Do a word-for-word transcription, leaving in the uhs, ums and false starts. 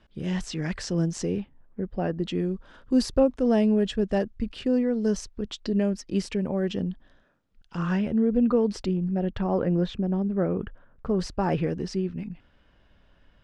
"Yes, your Excellency," replied the Jew, who spoke the language with that peculiar lisp which denotes Eastern origin. "I and Reuben Goldstein met a tall Englishman on the road, close by here this evening."